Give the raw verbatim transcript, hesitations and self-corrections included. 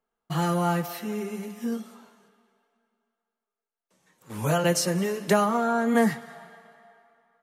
How I feel. Well, it's a new dawn.